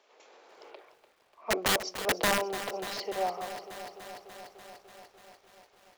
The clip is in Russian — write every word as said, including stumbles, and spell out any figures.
аббатство даунтон сериал